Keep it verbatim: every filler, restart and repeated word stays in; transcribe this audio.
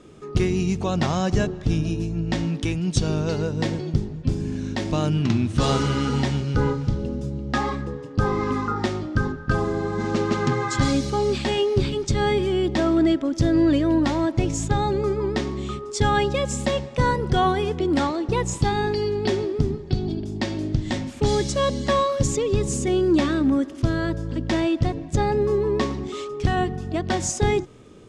記掛那一片景象繽紛，隨風輕輕吹到你步進了我的心，在一息間改變我一生，付出多少一生也沒法去計得真，卻也不需